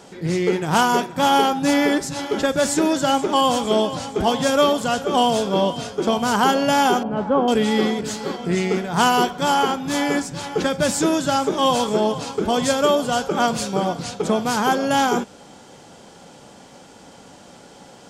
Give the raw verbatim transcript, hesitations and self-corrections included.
این حقم نیست که بسوزم آقا، پای روزت آقا تو محلم نداری. این حقم نیست که بسوزم آقا، پای روزت اما تو محلم